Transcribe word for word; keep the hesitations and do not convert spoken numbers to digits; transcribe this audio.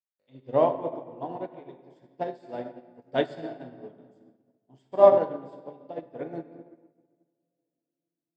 Hidrópaga, belangrike elektrisiteitslyn vir duisende inwoners. Ons vra dat die munisipaliteit dringend